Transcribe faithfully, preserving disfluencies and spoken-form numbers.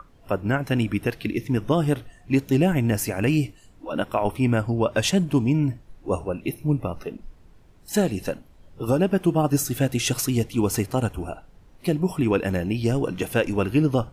قد نعتني بترك الإثم الظاهر لاطلاع الناس عليه، ونقع فيما هو أشد منه وهو الإثم الباطن. ثالثا، غلبة بعض الصفات الشخصية وسيطرتها، كالبخل والأنانية والجفاء والغلظة